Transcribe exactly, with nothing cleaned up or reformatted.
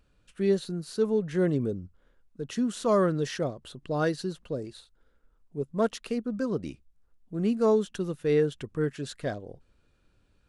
industrious and civil journeyman, the true czar in the shop supplies his place with much capability when he goes to the fairs to purchase cattle.